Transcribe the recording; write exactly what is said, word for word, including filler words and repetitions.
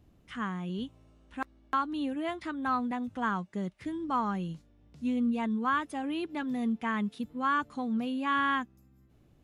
ไขเพราะมีเรื่องทำนองดังกล่าวเกิดขึ้นบ่อยยืนยันว่าจะรีบดำเนินการคิดว่าคงไม่ยาก